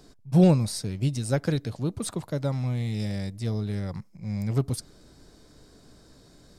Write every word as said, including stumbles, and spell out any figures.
бонусы в виде закрытых выпусков, когда мы делали выпуск